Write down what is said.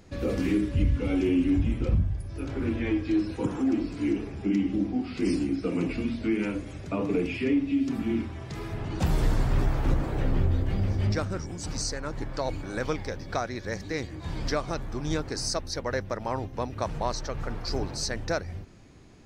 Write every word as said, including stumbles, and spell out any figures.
Таблетки калия юдита сохраняйте спокойствие при ухудшении самочувствия. Обращайтесь в... जहां रूस की सेना के टॉप लेवल के अधिकारी रहते हैं, जहां दुनिया के सबसे बड़े परमाणु बम का मास्टर कंट्रोल सेंटर है,